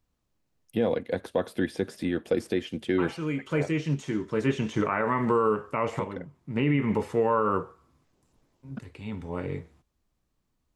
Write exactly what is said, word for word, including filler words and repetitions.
Yeah, like Xbox three sixty or PlayStation two or something Actually, like that. PlayStation two. PlayStation two. I remember that was probably Okay. maybe even before the Game Boy.